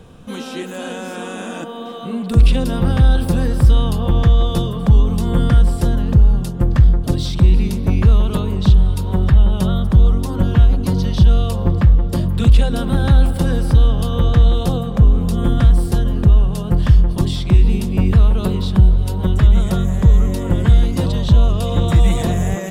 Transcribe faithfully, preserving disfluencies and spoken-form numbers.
مشینه دو کلمه حرف حساب قربون از سرگاه خوشگلی بیارایشم قربون رنگ چشات دو کلمه حرف حساب قربون از سرگاه خوشگلی بیارایشم